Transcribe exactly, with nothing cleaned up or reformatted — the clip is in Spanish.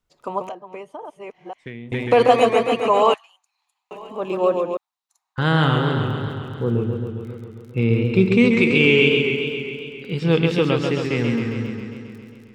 como tal pesa, sí. Sí. Pero también practico voleibol. Ah, voleibol. Eh, ¿qué, qué, qué, eh, eso, eso lo haces en,